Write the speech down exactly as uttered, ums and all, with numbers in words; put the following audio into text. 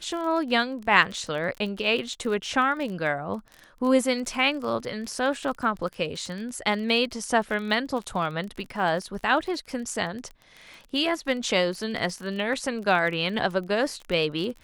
exceptional young bachelor engaged to a charming girl who is entangled in social complications and made to suffer mental torment because, without his consent, he has been chosen as the nurse and guardian of a ghost baby